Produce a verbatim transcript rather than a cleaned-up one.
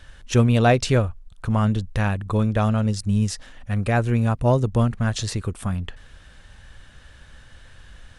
"Show me a light here," commanded Tad, going down on his knees and gathering up all the burnt matches he could find.